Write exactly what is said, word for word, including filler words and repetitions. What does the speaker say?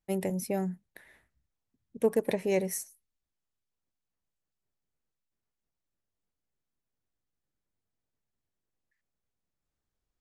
la intención. ¿Tú qué prefieres?